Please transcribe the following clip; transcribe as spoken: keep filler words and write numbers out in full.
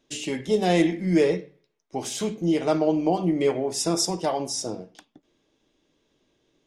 Monsieur Guénaël Huet, pour soutenir l'amendement numéro cinq cent quarante-cinq.